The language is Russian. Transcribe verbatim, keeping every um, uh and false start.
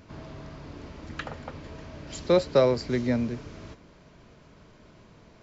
что стало с легендой